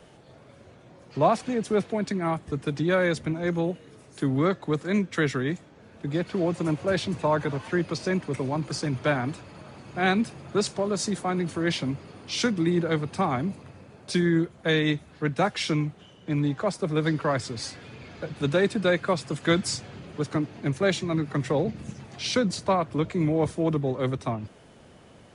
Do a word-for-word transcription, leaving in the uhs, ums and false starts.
Lastly, it's worth pointing out that the D A has been able to work within Treasury to get towards an inflation target of three percent with a one percent band. And this policy finding fruition should lead over time to a reduction in the cost of living crisis. The day-to-day cost of goods with con- inflation under control should start looking more affordable over time.